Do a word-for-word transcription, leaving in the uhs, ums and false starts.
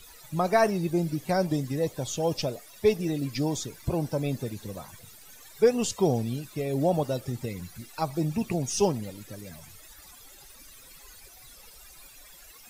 magari rivendicando in diretta social fedi religiose prontamente ritrovate. Berlusconi, che è uomo d'altri tempi, ha venduto un sogno agli italiani.